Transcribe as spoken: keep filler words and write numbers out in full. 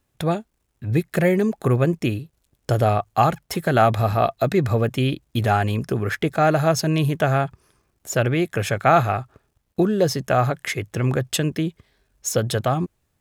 त्व विक्रयणं कुर्वन्ति तदा आर्थिकलाभः अपि भवति इदानीं तु वृष्टिकालः सन्निहितः सर्वे कृषकाः उल्लसिताः क्षेत्रं गच्छन्ति सज्जतां